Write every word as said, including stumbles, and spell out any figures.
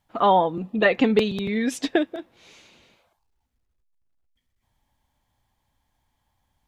um, that can be used.